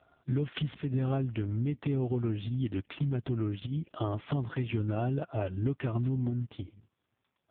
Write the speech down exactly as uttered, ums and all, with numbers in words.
L'Office fédéral de météorologie et de climatologie a un centre régional à Locarno Monti.